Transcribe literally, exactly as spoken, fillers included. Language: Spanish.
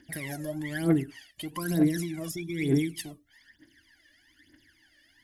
cagando a mi abre. ¿Qué pasaría si no sigue derecho?